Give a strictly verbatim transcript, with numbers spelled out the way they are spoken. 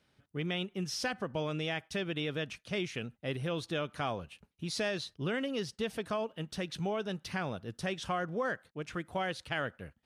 remain inseparable in the activity of education at Hillsdale College. He says, learning is difficult and takes more than talent. It takes hard work, which requires character.